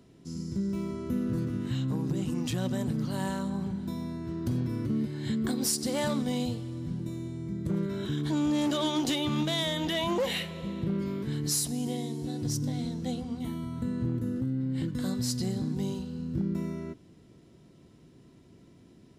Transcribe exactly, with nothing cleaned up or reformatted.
A raindrop in a cloud, I'm still me, and don't demanding sweet and understanding. I'm still me.